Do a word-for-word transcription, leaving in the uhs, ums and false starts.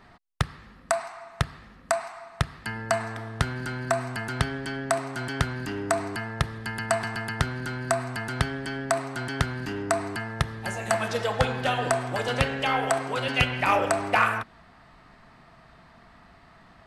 这叫温州，我叫郑州，我叫郑州。